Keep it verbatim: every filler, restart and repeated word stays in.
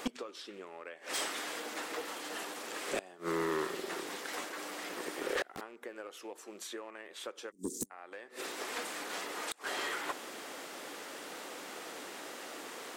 Dito al Signore. Ehm, anche nella sua funzione sacerdotale,